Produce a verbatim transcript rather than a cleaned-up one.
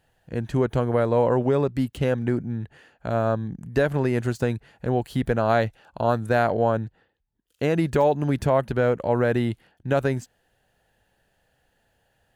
and Tua Tagovailoa, or will it be Cam Newton? Um, definitely interesting, and we'll keep an eye on that one. Andy Dalton we talked about already. Nothing's